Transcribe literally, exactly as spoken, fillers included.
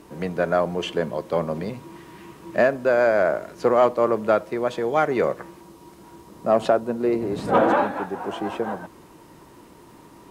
Mindanao Muslim Autonomy. And uh, throughout all of that, he was a warrior. Now suddenly he is thrust into the position of